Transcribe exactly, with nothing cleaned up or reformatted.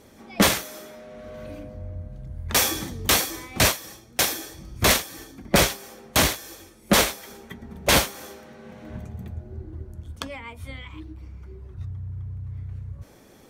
接下来是